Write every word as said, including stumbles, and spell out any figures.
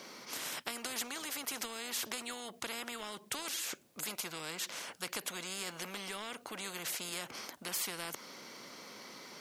Em dois mil e vinte e dois ganhou o Prémio Autores vinte e dois da categoria de melhor coreografia da Sociedade.